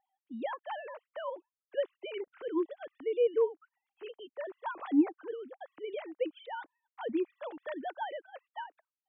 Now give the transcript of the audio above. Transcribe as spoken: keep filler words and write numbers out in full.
या कारणास्तव कस्तेल खरुज असलेले लोक हे इतर सामान्य खरुज असलेल्यांपेक्षा अधिक संसर्गकारक असतात.